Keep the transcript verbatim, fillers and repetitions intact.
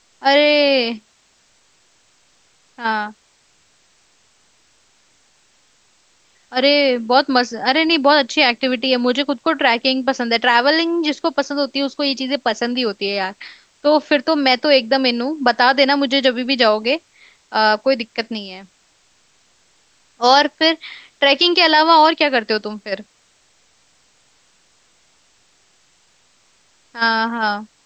अरे। हाँ। अरे बहुत मस्त, अरे नहीं बहुत अच्छी एक्टिविटी है। मुझे खुद को ट्रैकिंग पसंद है, ट्रैवलिंग जिसको पसंद होती है उसको ये चीजें पसंद ही होती है यार। तो फिर तो मैं तो एकदम इन हूँ, बता देना मुझे जब भी जाओगे। आ, कोई दिक्कत नहीं है। और फिर ट्रैकिंग के अलावा और क्या करते हो तुम फिर? हाँ हाँ।